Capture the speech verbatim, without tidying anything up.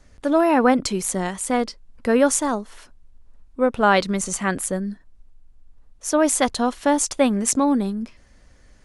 "The lawyer I went to, sir, said, 'Go yourself,'" replied Missus Hanson. "So I set off first thing this morning."